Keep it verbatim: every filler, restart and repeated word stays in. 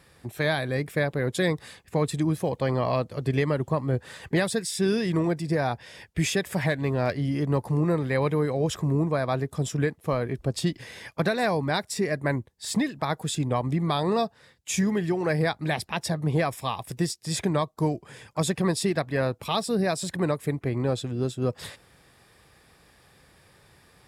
en fair eller ikke fair prioritering i forhold til de udfordringer og, og dilemmaer, du kom med. Men jeg har jo selv siddet i nogle af de der budgetforhandlinger, i, når kommunerne laver det, var i Aarhus Kommune, hvor jeg var lidt konsulent for et parti. Og der lavede jeg jo mærke til, at man snilt bare kunne sige, at vi mangler tyve millioner her, men lad os bare tage dem herfra, for det, det skal nok gå. Og så kan man se, at der bliver presset her, så skal man nok finde pengene osv. osv.